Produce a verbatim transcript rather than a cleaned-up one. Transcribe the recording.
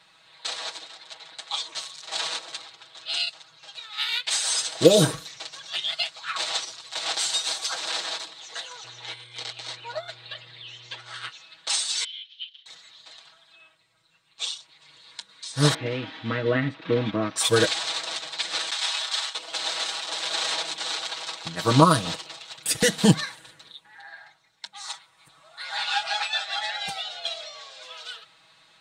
Whoa! Okay, my last boombox for the... Never mind.